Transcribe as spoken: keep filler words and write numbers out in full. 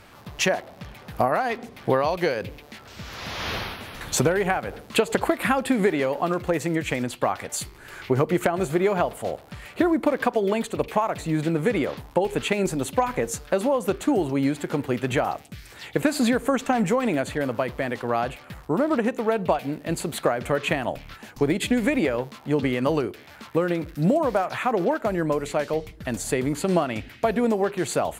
Check. All right, we're all good. So there you have it, just a quick how-to video on replacing your chain and sprockets. We hope you found this video helpful. Here we put a couple links to the products used in the video, both the chains and the sprockets, as well as the tools we use to complete the job. If this is your first time joining us here in the Bike Bandit Garage, remember to hit the red button and subscribe to our channel. With each new video, you'll be in the loop, learning more about how to work on your motorcycle and saving some money by doing the work yourself.